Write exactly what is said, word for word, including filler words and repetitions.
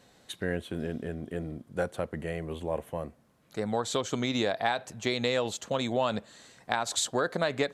experience in, in, in that type of game. It was a lot of fun. Okay, more social media. At J Nails twenty-one asks, where can I get